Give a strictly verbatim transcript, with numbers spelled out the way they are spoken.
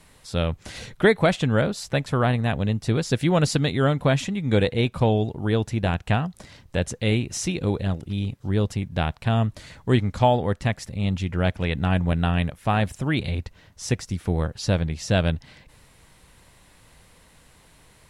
So, great question, Rose. Thanks for writing that one into us. If you want to submit your own question, you can go to a cole realty dot com. That's A C O L E realty dot com. Or you can call or text Angie directly at nine one nine, five three eight, six four seven seven.